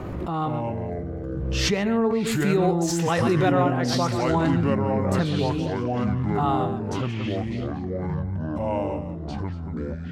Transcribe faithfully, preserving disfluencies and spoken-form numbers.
Um, generally feel slightly better on Xbox One to me. Um,